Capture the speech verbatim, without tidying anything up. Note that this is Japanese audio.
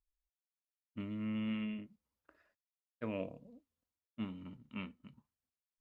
うーん。でもうんうんうんうん。